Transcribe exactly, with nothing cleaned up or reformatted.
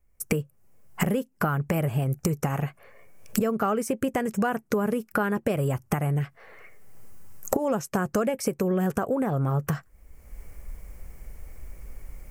rikkaan perheen tytär, jonka olisi pitänyt varttua rikkaana perijättärenä. Kuulostaa todeksi tulleelta unelmalta.